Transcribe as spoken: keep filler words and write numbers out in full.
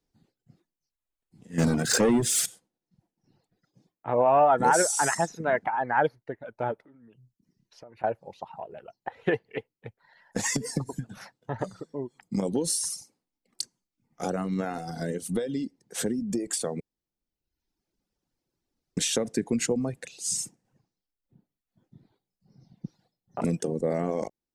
يعني انا خايف. هو اه انا عارف، انا بس حاسس انك انا عارف انت انت هتقول مين، بس انا مش عارف هو صح ولا لا. ما بص، انا ما في بالي فريق دي اكس عموما، مش شرط يكون شون مايكلز. انت بقى